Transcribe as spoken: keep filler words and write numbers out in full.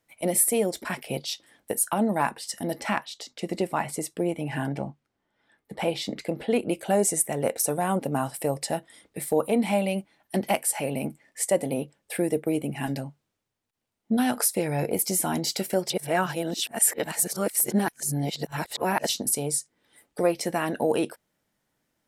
in a sealed package that's unwrapped and attached to the device's breathing handle. The patient completely closes their lips around the mouth filter before inhaling and exhaling steadily through the breathing handle. Niox Vero is designed to filter efficiencies greater than or equal